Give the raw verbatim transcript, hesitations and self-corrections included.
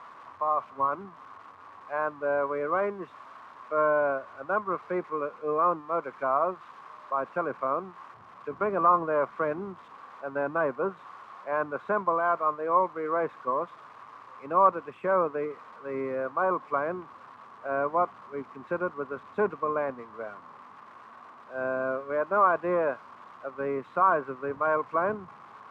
past one, and uh, we arranged for a number of people who own motor cars by telephone to bring along their friends and their neighbours and assemble out on the Albury Racecourse in order to show the, the uh, mail plane uh, what we considered was a suitable landing ground. Uh, we had no idea of the size of the mail plane,